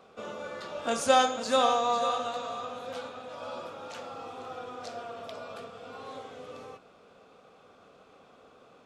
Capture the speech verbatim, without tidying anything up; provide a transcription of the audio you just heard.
Hasan Can